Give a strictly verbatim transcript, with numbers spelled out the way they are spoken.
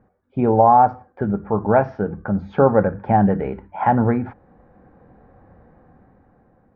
He lost to the Progressive Conservative candidate Henry